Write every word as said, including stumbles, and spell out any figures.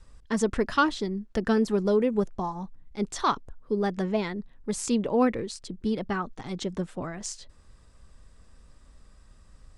As a precaution, the guns were loaded with ball, and Top, who led the van, received orders to beat about the edge of the forest.